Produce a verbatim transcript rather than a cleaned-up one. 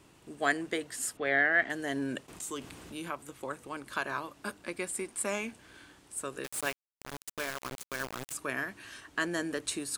one big square, and then it's like you have the fourth one cut out, I guess you'd say. So there's like one square, one square, one square, and then the two squares